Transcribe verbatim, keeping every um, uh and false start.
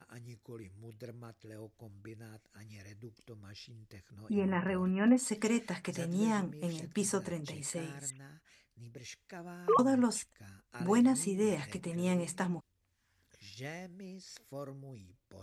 Y en las reuniones secretas que tenían en el piso treinta y seis, todas las buenas ideas que tenían estas mujeres